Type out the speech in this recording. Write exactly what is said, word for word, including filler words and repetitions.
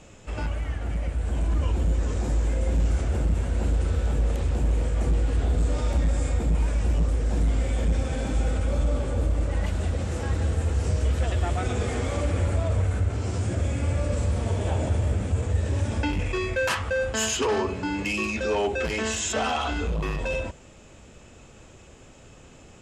Sonido pesado.